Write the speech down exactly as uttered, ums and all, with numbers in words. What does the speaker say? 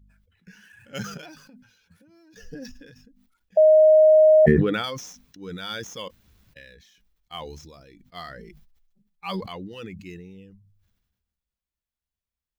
when I was, when I saw Ash, I was like, all right, I, I want to get in,